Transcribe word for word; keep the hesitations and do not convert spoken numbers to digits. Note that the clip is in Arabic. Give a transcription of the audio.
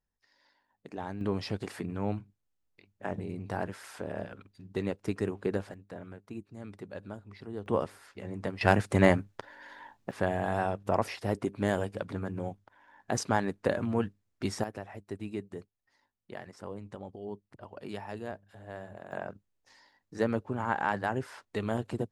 اللي عنده مشاكل في النوم. يعني انت عارف آه، الدنيا بتجري وكده، فانت لما بتيجي تنام بتبقى دماغك مش راضية تقف، يعني انت مش عارف تنام، فبتعرفش تهدي دماغك قبل ما النوم. اسمع ان التأمل بيساعد على الحتة دي جدا. يعني سواء انت مضغوط او اي حاجة، آه، زي ما يكون ع- عارف دماغك كده